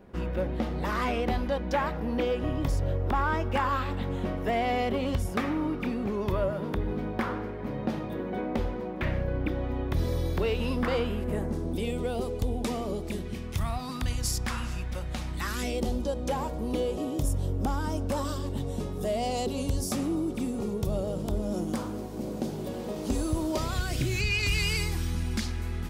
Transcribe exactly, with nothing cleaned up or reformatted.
Light in the darkness, my God, that is who you are. Waymaker, miracle worker, promise keeper, light in the darkness, my God, that is who you are. You are here,